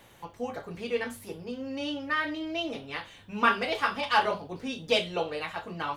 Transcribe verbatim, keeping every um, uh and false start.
พอพูดกับคุณพี่ด้วยน้ำเสียงนิ่งๆหน้านิ่งๆอย่างเงี้ยมันไม่ได้ทำให้อารมณ์ของคุณพี่เย็นลงเลยนะคะคุณน้อง